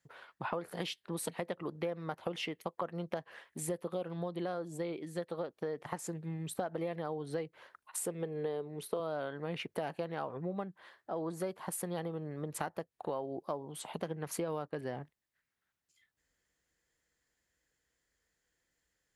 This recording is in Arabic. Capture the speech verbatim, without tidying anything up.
وحاول تعيش تبُص لحياتك لقدّام، ما تحاولش تفكّر إن أنت إزاي تغيّر الماضي، لا إزاي إزاي تغ ت تحسّن من المستقبل يعني أو إزاي تحسّن من المستوى المعيشي بتاعك يعني أو عمومًا، أو إزاي تحسّن يعني من من سعادتك أو أو صحتك النفسية وهكذا يعني.